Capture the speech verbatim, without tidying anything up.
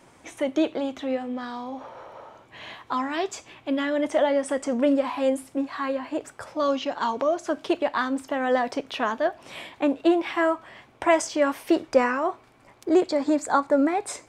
So deeply through your mouth. Alright, and now I want to allow yourself to bring your hands behind your hips, close your elbows, so keep your arms parallel to each other. And inhale, press your feet down, lift your hips off the mat,